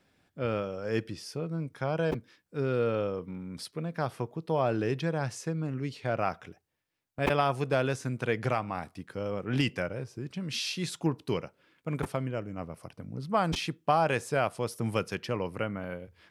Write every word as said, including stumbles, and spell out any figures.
uh, episod în care uh, spune că a făcut o alegere asemenea lui Heracle. El a avut de ales între gramatică, litere, să zicem, și sculptură. Pentru că familia lui nu avea foarte mulți bani și pare să a fost învățăcel o vreme